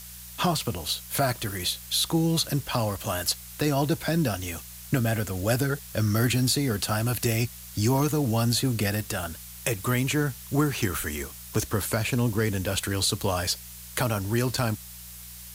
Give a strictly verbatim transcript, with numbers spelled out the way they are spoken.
Hospitals, factories, schools, and power plants, they all depend on you. No matter the weather, emergency, or time of day, you're the ones who get it done. At Grainger, we're here for you with professional-grade industrial supplies. Count on real-time